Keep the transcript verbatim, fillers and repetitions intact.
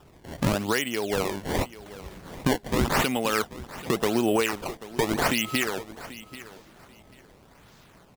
on radio waves look very similar to the little waves that we see here.